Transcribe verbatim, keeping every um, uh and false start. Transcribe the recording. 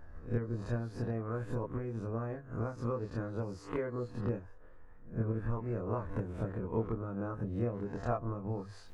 There have been times today when I felt brave as a lion, and lots of other times I was scared most to death. It would have helped me a lot then if I could have opened my mouth and yelled at the top of my voice.